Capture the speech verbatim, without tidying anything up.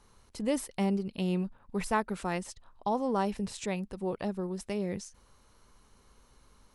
To this end and aim were sacrificed all the life and strength of whatever was theirs.